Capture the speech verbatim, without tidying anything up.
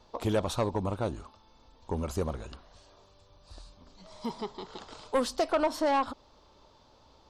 ¿Qué le ha pasado con Margallo? Con García Margallo. ¿Usted conoce a